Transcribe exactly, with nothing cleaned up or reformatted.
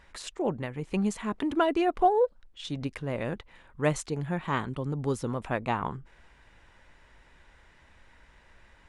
"Extraordinary thing has happened, my dear Paul," she declared, resting her hand on the bosom of her gown.